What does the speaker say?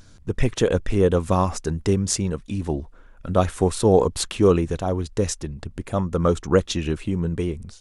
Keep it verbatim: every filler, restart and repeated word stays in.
The picture appeared a vast and dim scene of evil, and I foresaw obscurely that I was destined to become the most wretched of human beings.